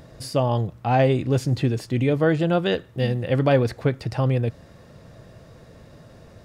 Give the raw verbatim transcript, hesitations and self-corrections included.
song, I listened to the studio version of it, and everybody was quick to tell me in the